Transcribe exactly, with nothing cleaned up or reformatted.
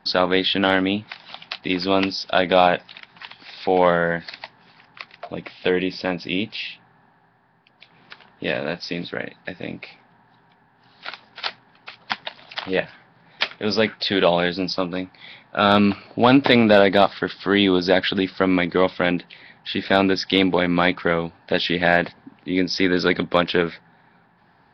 Salvation Army. These ones I got for like thirty cents each. Yeah, that seems right, I think. Yeah, it was like two dollars and something. Um, one thing that I got for free was actually from my girlfriend. She found this Game Boy Micro that she had. You can see there's like a bunch of